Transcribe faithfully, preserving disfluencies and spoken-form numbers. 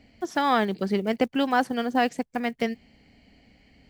son y posiblemente plumas, uno no sabe exactamente